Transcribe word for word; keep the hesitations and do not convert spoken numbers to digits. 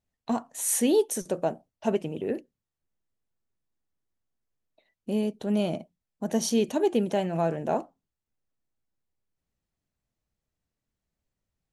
あ、スイーツとか食べてみる？えーとね、私食べてみたいのがあるんだ。